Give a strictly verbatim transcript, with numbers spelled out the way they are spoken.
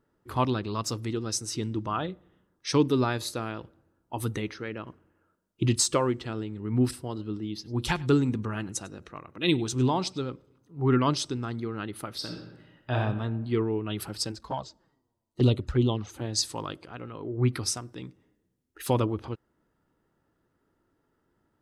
caught like lots of video lessons here in Dubai, showed the lifestyle of a day trader. He did storytelling, removed false beliefs. We kept building the brand inside that product. But anyways, we launched the we launched the nine euro ninety-five cent, uh, nine euro ninety-five cents course. Did like a pre-launch phase for like I don't know a week or something. Before that, we published